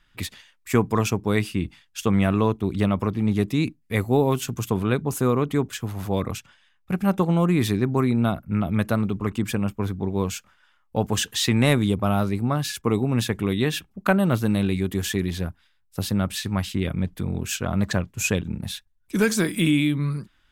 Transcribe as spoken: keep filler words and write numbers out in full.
ποιο πρόσωπο έχει στο μυαλό του για να προτείνει. Γιατί εγώ, όπως το βλέπω, θεωρώ ότι ο ψηφοφόρος πρέπει να το γνωρίζει. Δεν μπορεί να, να, μετά να του προκύψει ένας πρωθυπουργός, όπως συνέβη για παράδειγμα στις προηγούμενες εκλογές, που κανένας δεν έλεγε ότι ο ΣΥΡΙΖΑ θα συνάψει συμμαχία με τους ανεξάρτητους Έλληνες. Κοιτάξτε, η,